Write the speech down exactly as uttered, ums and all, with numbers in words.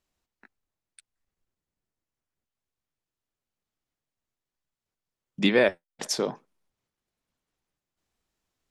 Diverso.